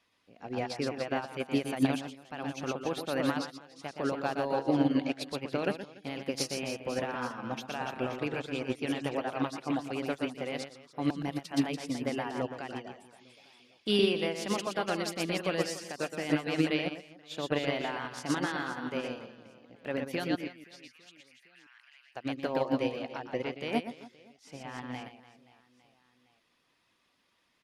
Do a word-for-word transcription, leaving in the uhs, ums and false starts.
había sido creada hace diez años para un solo puesto. Además, se ha colocado un expositor en el que se podrá mostrar los libros y ediciones de Guadarrama, así como folletos de interés o merchandising de la localidad. Y les hemos contado en este miércoles catorce de noviembre sobre la Semana de Prevención del Tratamiento de Alpedrete. Se han